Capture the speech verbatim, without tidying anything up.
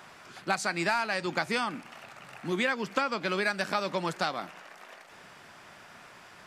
la sanidad, la educación. Me hubiera gustado que lo hubieran dejado como estaba.